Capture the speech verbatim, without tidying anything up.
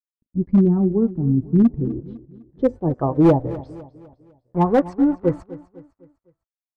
You can now work on this new page, just like all the others. Now let's move this